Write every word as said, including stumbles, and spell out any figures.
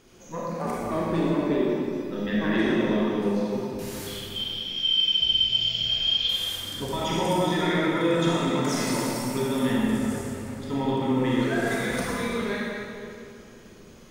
Lo faccio proprio così, ragazzi, quello del chat, completamente. Questo modo per morire.